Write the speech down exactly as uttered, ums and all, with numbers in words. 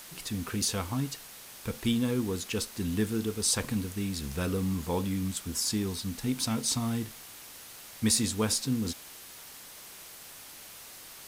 to increase her height. Peppino was just delivered of a second of these vellum volumes with seals and tapes outside. Missus Weston was